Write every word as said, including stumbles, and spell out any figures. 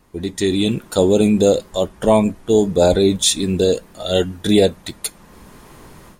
Mediterranean, covering the Otranto Barrage in the Adriatic.